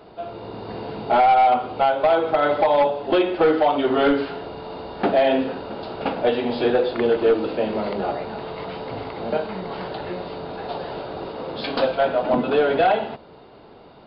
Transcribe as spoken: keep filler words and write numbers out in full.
Uh, no low profile, leak proof on your roof, and as you can see, that's the unit there with the fan running up. Okay. Sit that back up onto there again.